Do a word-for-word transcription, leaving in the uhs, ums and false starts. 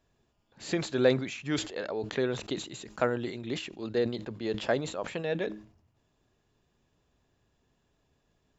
Since the language used at our clearance gates is currently English, will there need to be a Chinese option added?